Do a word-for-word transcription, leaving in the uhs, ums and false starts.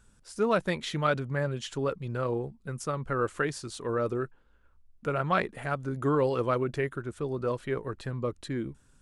Still, I think she might have managed to let me know, in some periphrasis or other, that I might have the girl if I would take her to Philadelphia or Timbuktu.